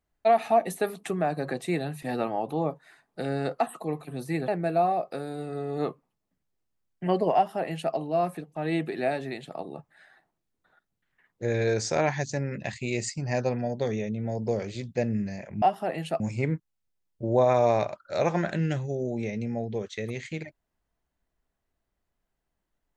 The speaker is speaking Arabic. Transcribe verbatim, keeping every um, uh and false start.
صراحة استفدت معك كثيرا في هذا الموضوع. آه، أشكرك جزيلا. نعمل آه، موضوع آخر إن شاء الله في القريب العاجل إن شاء الله. أه، صراحة أخي ياسين، هذا الموضوع يعني موضوع جدا آخر إن شاء مهم. ورغم أنه يعني موضوع تاريخي،